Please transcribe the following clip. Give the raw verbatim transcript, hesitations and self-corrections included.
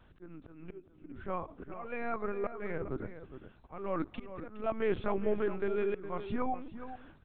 Lo alegre, lo alegre. Allora, quitan la mesa un momento de elevación